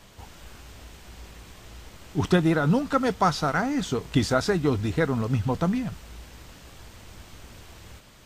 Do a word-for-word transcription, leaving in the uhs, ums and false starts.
Usted dirá, nunca me pasará eso. Quizás ellos dijeron lo mismo también.